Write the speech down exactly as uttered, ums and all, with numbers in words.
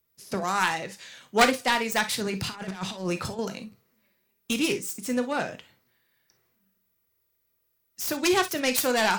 thrive? What if that is actually part of our holy calling? It is. It's in the Word. So we have to make sure that our